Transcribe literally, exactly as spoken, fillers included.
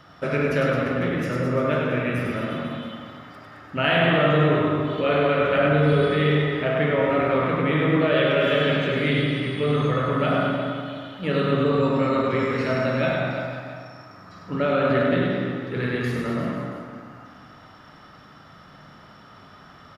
సహకరించాలని ఈ సందర్భంగా తెలియజేస్తున్నాను. నాయకులందరూ వారి వారి ఫ్యామిలీతో అయితే హ్యాపీగా ఉన్నారు కాబట్టి మీరు కూడా ఎక్కడైనా తిరిగి ఇబ్బందులు పడకుండా ఏదో లోపల పోయి ప్రశాంతంగా ఉండాలని చెప్పి తెలియజేస్తున్నాను.